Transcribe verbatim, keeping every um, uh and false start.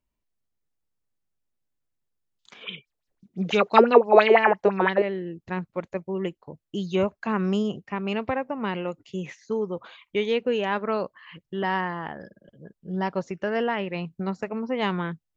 Yo cuando voy a tomar el transporte público y yo cami camino para tomarlo, que sudo. Yo llego y abro la la cosita del aire, no sé cómo se llama.